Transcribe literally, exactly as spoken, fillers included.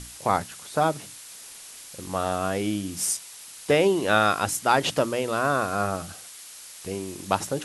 aquático, sabe? Mas tem a, a cidade também lá, a, tem bastante